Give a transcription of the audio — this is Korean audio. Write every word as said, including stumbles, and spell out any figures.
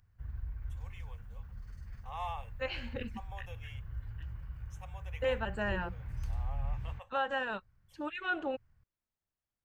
조리 원료? 아, 네. 산모들이 산모들이 네, 갖고 맞아요. 있는. 아, 맞아요. 조리원 동